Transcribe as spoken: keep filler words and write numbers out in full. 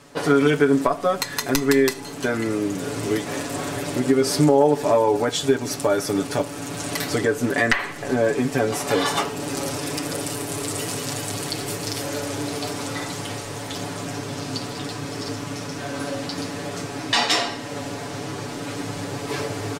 A little bit in butter, and we then we, we give a small of our vegetable spice on the top, so it gets an en uh, intense taste.